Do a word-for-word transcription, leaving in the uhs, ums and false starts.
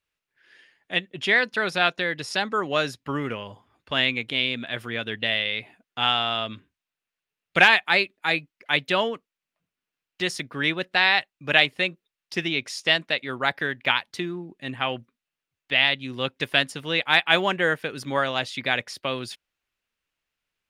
And Jared throws out there, December was brutal, playing a game every other day. Um, but I, I, I, I don't disagree with that. But I think to the extent that your record got to and how bad you look defensively, I, I wonder if it was more or less you got exposed